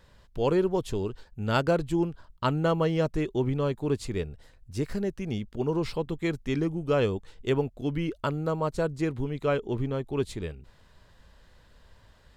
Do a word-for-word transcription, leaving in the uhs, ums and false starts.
পরের বছর নাগার্জুন আন্নামাইয়াতে অভিনয় করেছিলেন, যেখানে তিনি পনেরো শতকের তেলুগু গায়ক এবং কবি আন্নামাচার্যের ভূমিকায় অভিনয় করেছিলেন।